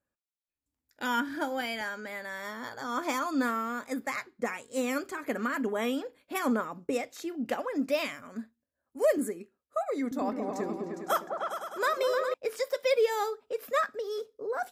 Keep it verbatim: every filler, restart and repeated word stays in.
Oh, wait a minute. Oh, hell no. Is that Diane talking to my Dwayne? Hell no, bitch. You going down. Lindsay, who are you talking to? Oh, Mommy, it's just a video. It's not me. Love